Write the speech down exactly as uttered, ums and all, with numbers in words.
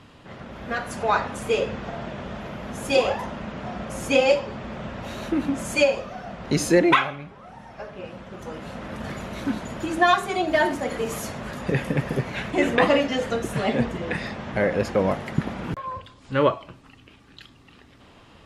Not squat. Sit. Sit. Sit. Sit. He's sitting, mommy. Okay, good boy. He's not sitting down. He's like this. His body just looks slanted. All right, let's go walk. Now what?